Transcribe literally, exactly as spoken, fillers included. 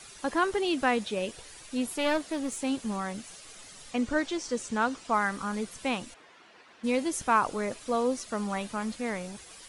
Accompanied by Jake, he sailed for the Saint Lawrence and purchased a snug farm on its bank, near the spot where it flows from Lake Ontario.